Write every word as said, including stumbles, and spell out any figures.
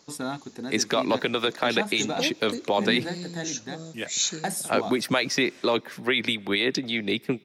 it's got like another kind of inch of body, yeah. uh, which makes it like really weird and unique and